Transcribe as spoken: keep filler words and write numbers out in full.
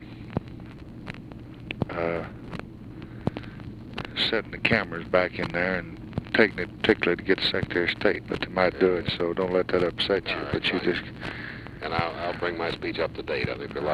uh, setting the cameras back in there and taking it particularly to get Secretary of State, but they might do it, so don't let that upset you. Right, but you just... And I'll, I'll bring my speech up to date. I think